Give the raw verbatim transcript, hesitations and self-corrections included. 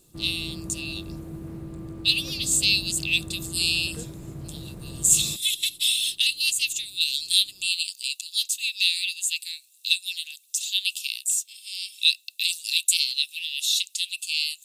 And, um, I don't want to say it was actively, no, it was. I was after a while, not immediately, but once we were married, it was like our, I wanted a ton of kids. Mm-hmm. I, I, I did. I wanted a shit ton of kids.